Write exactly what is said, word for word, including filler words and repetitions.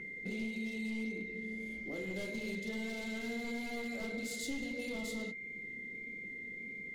والذي جاء بالصدق وصدق